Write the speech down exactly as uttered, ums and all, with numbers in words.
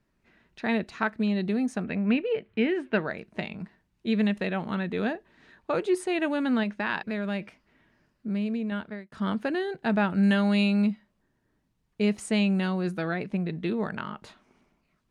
trying to talk me into doing something. Maybe it is the right thing, even if they don't want to do it. What would you say to women like that? They're like maybe not very confident about knowing if saying no is the right thing to do or not.